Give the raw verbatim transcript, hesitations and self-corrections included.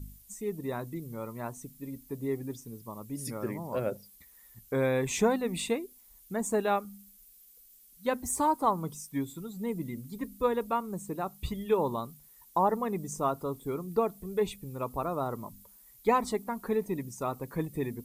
tavsiyedir yani bilmiyorum. Yani siktir git de diyebilirsiniz bana. Bilmiyorum siktir ama. Evet. Ee, şöyle bir şey. Mesela ya bir saat almak istiyorsunuz, ne bileyim. Gidip böyle ben mesela pilli olan Armani bir saate atıyorum dört bin beş bin lira para vermem. Gerçekten kaliteli bir saate, kaliteli bir